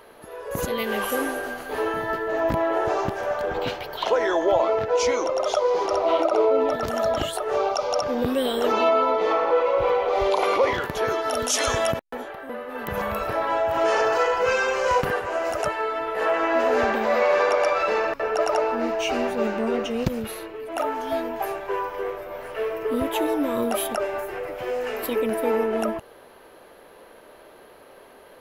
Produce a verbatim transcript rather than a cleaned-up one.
Selena'dan. Player one, choose. Player two, choose. Choose LeBron James. I'm gonna choose my own second favorite one.